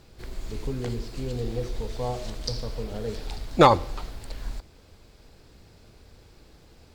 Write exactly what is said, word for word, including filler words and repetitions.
لكل مسكين نصف صاع متفق عليه. نعم.